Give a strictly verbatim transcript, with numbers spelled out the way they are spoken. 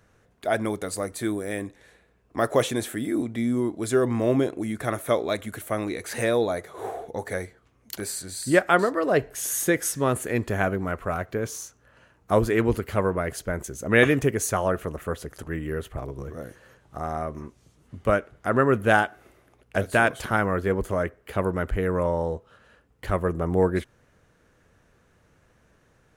I know what that's like too. And my question is for you, do you, was there a moment where you kind of felt like you could finally exhale, like, okay, this is... Yeah, I remember like six months into having my practice, I was able to cover my expenses. I mean, I didn't take a salary for the first like three years probably. Right. Um, but I remember that at That's that awesome. time I was able to like cover my payroll, cover my mortgage.